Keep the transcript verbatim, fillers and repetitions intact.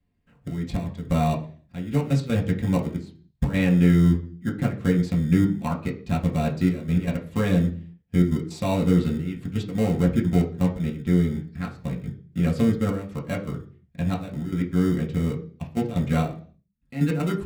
where we talked about how you don't necessarily have to come up with this brand new, you're kind of creating some new market type of idea. I mean, he had a friend who saw that there was a need for just a more reputable company doing house cleaning. You know, something's been around forever, and how that really grew into a full-time job. And then other